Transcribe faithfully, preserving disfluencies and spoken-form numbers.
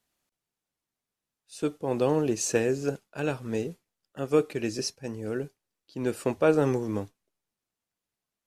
Cependant les seize, alarmés, invoquent les Espagnols, qui ne font pas un mouvement.